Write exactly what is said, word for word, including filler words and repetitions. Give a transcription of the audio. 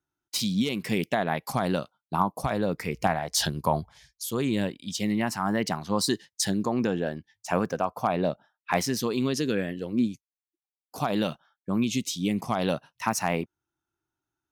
体验可以带来快乐，然后快乐可以带来成功。所以呢，以前人家常常在讲说是成功的人才会得到快乐，还是说因为这个人容易快乐，容易去体验快乐，他才